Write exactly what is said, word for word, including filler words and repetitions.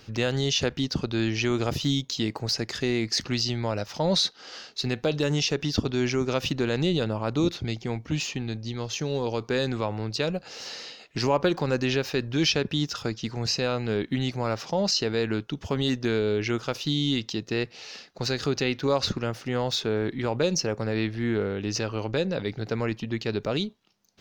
Dernier chapitre de géographie qui est consacré exclusivement à la France. Ce n'est pas le dernier chapitre de géographie de l'année, il y en aura d'autres, mais qui ont plus une dimension européenne, voire mondiale. Je vous rappelle qu'on a déjà fait deux chapitres qui concernent uniquement la France. Il y avait le tout premier de géographie qui était consacré au territoire sous l'influence urbaine. C'est là qu'on avait vu les aires urbaines, avec notamment l'étude de cas de Paris.